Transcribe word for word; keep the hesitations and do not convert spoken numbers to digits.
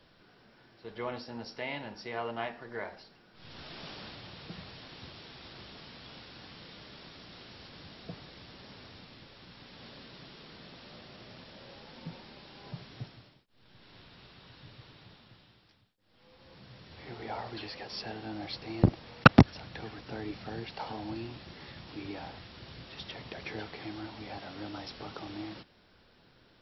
So join us in the stand and see how the night progressed. Here we are. We just got set on our stand. It's October thirty-first, Halloween. We uh, just checked our trail camera. We had a real nice buck on there.